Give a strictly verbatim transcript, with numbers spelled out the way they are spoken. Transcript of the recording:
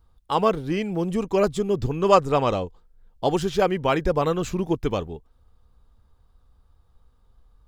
আমার ঋণ মঞ্জুর করার জন্য ধন্যবাদ রামারাও। অবশেষে আমি বাড়িটা বানানো শুরু করতে পারব।